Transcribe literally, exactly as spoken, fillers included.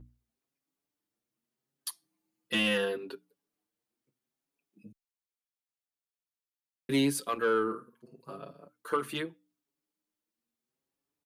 And cities under uh, curfew,